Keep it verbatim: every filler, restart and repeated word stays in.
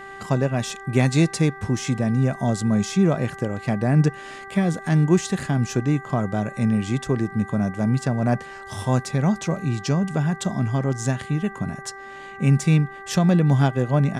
خالقش گجت پوشیدنی آزمایشی را اختراع کردند که از انگشت خم شده کاربر انرژی تولید می کند و می تواند خاطرات را ایجاد و حتی آنها را ذخیره کند. این تیم شامل محققانی